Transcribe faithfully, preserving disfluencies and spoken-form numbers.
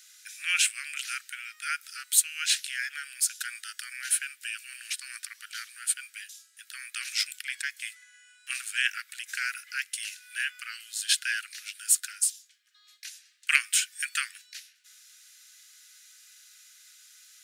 Nós vamos dar prioridade a pessoas que ainda não se candidataram no F N B ou não estão a trabalhar no F N B. Então damos um clique aqui, onde vem aplicar aqui, né, para os externos nesse caso. Prontos, então